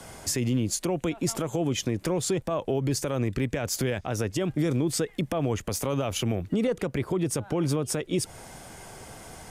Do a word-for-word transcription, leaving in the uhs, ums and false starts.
соединить стропы и страховочные тросы по обе стороны препятствия, а затем вернуться и помочь пострадавшему. Нередко приходится пользоваться и